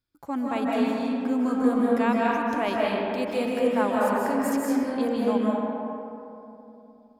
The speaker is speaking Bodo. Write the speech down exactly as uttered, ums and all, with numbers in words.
खनबायदि गोमोब्रोम गाब फुथ्राय गेदेर गोलाव साखोन सिखोन एलनम